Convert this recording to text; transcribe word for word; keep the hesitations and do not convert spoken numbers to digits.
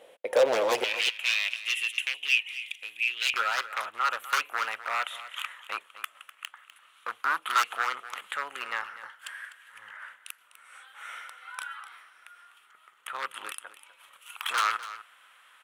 Like, oh my god, this is totally a real Lego iPod, not a fake one I bought. Like, a bootleg one, totally not. Totally. No.